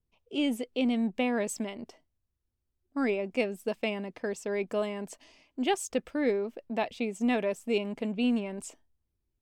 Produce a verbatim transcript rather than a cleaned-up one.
is an embarrassment. Maria gives the fan a cursory glance, just to prove that she's noticed the inconvenience.